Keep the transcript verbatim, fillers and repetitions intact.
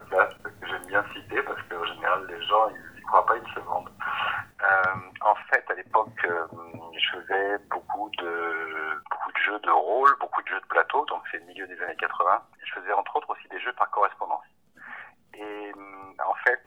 place que j'aime bien citer parce qu'en général, les gens, ils n'y croient pas une seconde. Euh, en fait, à l'époque, euh, je faisais beaucoup de, beaucoup de jeux de rôle, beaucoup de jeux de plateau, donc c'est le milieu des années quatre-vingts. Je faisais entre autres aussi des jeux par correspondance. Et en fait,